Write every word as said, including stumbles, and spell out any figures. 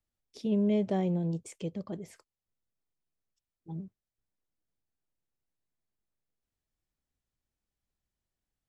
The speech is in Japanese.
金目鯛の煮付けとかですか？うん。